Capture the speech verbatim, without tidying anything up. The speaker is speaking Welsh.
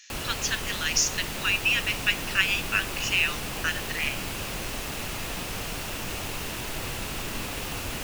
Contact Hillais yn poeni am effaith cau ei banc lleol ar y dre.